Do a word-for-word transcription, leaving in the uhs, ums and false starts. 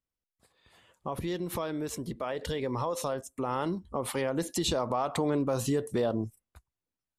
Auf jeden Fall müssen die Beiträge im Haushaltsplan auf realistische Erwartungen basiert werden.